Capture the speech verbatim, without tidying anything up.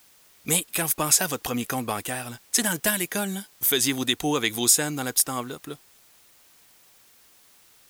Mais quand vous pensez à votre premier compte bancaire, tu sais, dans le temps à l'école, là, vous faisiez vos dépôts avec vos scènes dans la petite enveloppe. Là.